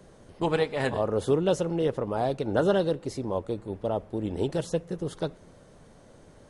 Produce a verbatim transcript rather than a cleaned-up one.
वो फिर एक अहद है। और रसूलुल्लाह सल्लल्लाहु अलैहि वसल्लम ने यह फरमाया कि नज़र अगर किसी मौके के ऊपर आप पूरी नहीं कर सकते तो उसका